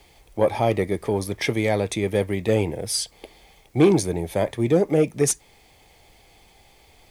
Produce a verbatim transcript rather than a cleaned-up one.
what Heidegger calls the triviality of everydayness, means that in fact we don't make this